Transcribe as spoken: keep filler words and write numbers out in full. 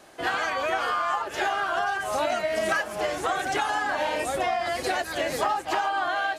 Justice for justice! Justice for justice!